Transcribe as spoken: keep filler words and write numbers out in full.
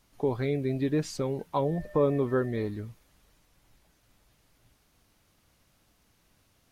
correndo em direção a um pano vermelho.